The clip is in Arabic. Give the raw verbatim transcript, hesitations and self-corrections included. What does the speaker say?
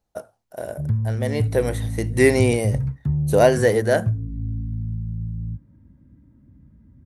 آه، الماني انت مش هتديني سؤال زي ده.